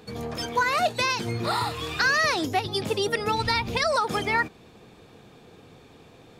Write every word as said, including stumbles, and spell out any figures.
Why, I bet... I bet you could even roll that hill over there